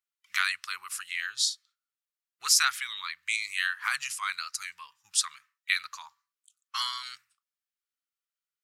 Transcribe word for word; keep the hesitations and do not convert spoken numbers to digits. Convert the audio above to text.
guy you played with for years. What's that feeling like, being here? How did you find out? Tell me about Hoop Summit, getting the call. Um,